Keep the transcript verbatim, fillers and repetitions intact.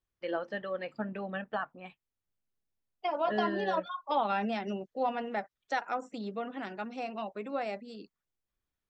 เดี๋ยวเราจะโดนในคอนโดมันปรับไงแต่ว่าเอตอนที่เราลออกออกอะเนี่ยหนูกลัวมันแบบจะเอาสีบนผนังกำแพงออกไปด้วยอะพี่